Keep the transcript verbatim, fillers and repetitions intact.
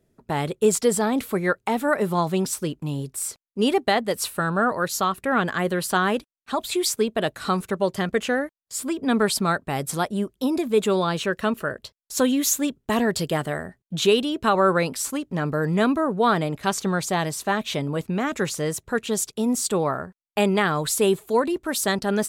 bed is designed for your ever-evolving sleep needs. Need a bed that's firmer or softer on either side? Helps you sleep at a comfortable temperature? Sleep Number smart beds let you individualize your comfort, so you sleep better together. J D Power ranks Sleep Number number one in customer satisfaction with mattresses purchased in-store. And now, save forty percent on the